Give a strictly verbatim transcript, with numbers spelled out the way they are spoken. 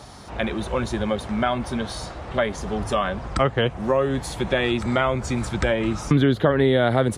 and it was honestly the most mountainous place of all time. Okay. Roads for days, mountains for days. Hamza is currently uh, having